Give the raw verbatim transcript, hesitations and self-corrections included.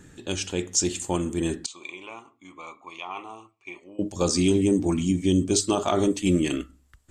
erstreckt sich von Venezuela über Guyana, Peru, Brasilien, Bolivien bis nach Argentinien.